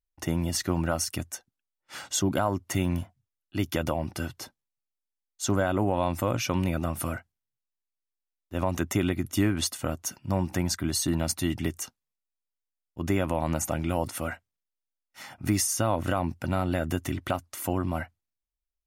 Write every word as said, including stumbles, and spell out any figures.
Ting i skumrasket såg allting likadant ut. Såväl ovanför som nedanför. Det var inte tillräckligt ljust för att någonting skulle synas tydligt. Och det var han nästan glad för. Vissa av ramperna ledde till plattformar.